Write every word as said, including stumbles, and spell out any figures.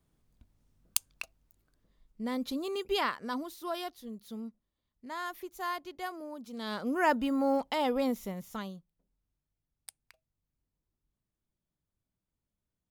Nantwinini bi a n'ahosuo yɛ tuntum na fitaa deda mu gyina nwura bi mu ɛresensan.